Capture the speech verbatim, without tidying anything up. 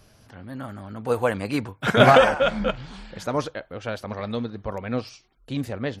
No, no, no puede jugar en mi equipo. Estamos, o sea, estamos hablando de por lo menos quince al mes.